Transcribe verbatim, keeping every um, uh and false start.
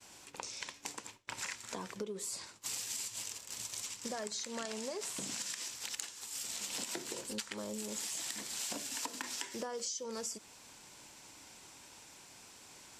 Так, Брюс. Дальше майонез. Майонез. Дальше у нас